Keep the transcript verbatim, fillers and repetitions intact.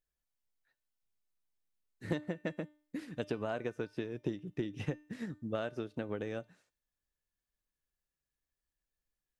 अच्छा बाहर का सोचे, ठीक है ठीक है। बाहर सोचना पड़ेगा।